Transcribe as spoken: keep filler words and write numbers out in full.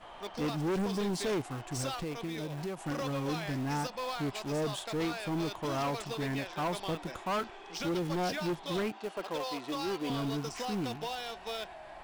It would have been safer to have taken a different road than that which led straight from the corral to Granite House, but the cart would have met with great difficulties in moving under the trees.